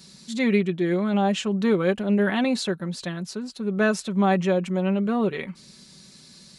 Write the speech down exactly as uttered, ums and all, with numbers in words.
duty to do, and I shall do it under any circumstances to the best of my judgment and ability.